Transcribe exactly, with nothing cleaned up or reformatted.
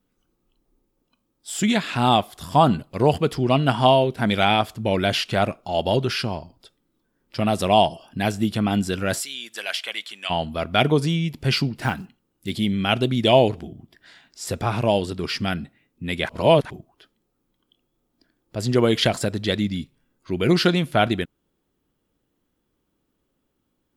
سوی هفت خان رخ به توران نهاد، همی رفت با لشکر آباد و شاد. چون از راه نزدیک منزل رسید، ز لشکر یکی نامور برگزید پشوتن. یکی مرد بیدار بود، سپه راز دشمن نگهدار بود. پس اینجا با یک شخصیت جدیدی روبرو شدیم، فردی به